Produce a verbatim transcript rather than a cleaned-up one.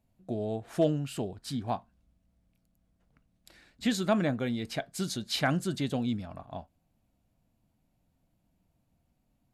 国封锁计划。其实他们两个人也强支持强制接种疫苗了哦。